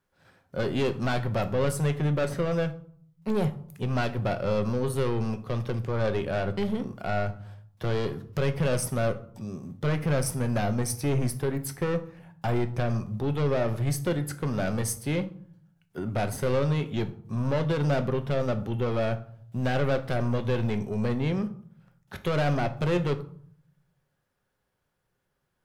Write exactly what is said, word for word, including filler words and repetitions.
Je Magba. Bola si niekedy v Barcelone? Nie. Je Magba, uh, Muzeum Contemporary Art uh-huh. a to je prekrásna, prekrásne námestie historické a je tam budova v historickom námestí Barcelony, je moderná, brutálna budova narvatá moderným umením, ktorá má predok